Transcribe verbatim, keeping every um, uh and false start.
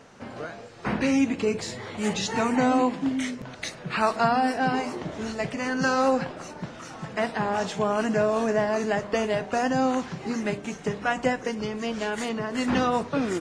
Baby cakes, you just don't know how I, I like it and low. And I just wanna know that you like that, but no, you make it step by step and then me, now me, now you know.